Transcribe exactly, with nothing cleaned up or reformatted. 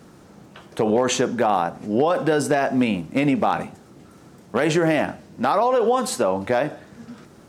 To worship God. What does that mean? Anybody? Raise your hand. Not all at once though, okay?